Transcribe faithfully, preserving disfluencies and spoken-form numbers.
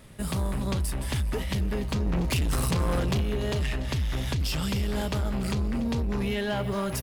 هات بهم بگو که خالیه جای لبم روی لبات